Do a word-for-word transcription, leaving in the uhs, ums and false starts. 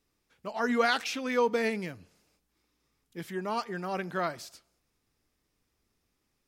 Now, are you actually obeying him? If you're not, you're not in Christ.